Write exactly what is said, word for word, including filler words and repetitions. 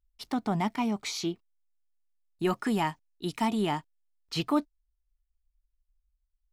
人と仲良くし、欲や怒りや自己